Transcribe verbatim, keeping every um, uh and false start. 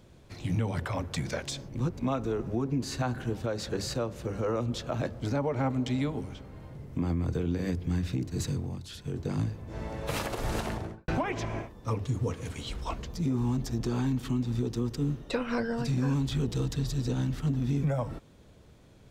You know I can't do that. What mother wouldn't sacrifice herself for her own child? Is that what happened to yours? My mother lay at my feet as I watched her die. Wait! I'll do whatever you want. Do you want to die in front of your daughter? Don't hug her like that. Do you want your daughter to die in front of you? No.